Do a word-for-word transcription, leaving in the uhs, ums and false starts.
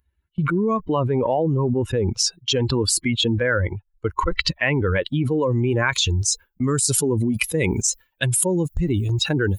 He grew up loving all noble things, gentle of speech and bearing, but quick to anger at evil or mean actions, merciful of weak things, and full of pity and tenderness.